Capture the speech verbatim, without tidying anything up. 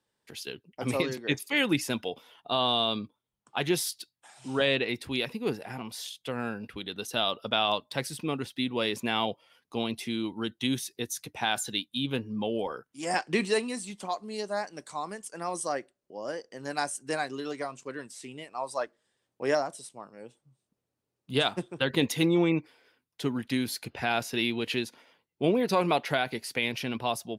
interested. I, I mean, totally it's, it's fairly simple. Um, I just read a tweet. I think it was Adam Stern tweeted this out about Texas Motor Speedway is now going to reduce its capacity even more. Yeah, dude. The thing is, you taught me of that in the comments, and I was like, "What?" And then I then I literally got on Twitter and seen it, and I was like, "Well, yeah, that's a smart move." Yeah, they're continuing to reduce capacity, which is when we were talking about track expansion and possible